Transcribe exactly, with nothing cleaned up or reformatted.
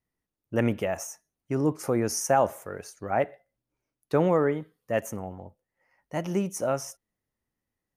Let me guess, you looked for yourself first, right? Don't worry, that's normal. That leads us